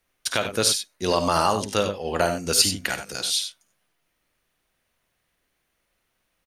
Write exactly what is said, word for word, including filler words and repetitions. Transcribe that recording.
cartes i la mà alta o gran de cinc cartes.